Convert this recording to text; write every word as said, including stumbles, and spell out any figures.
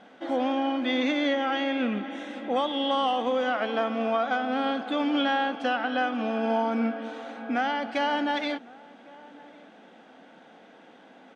به علم والله يعلم وأنتم لا تعلمون ما كان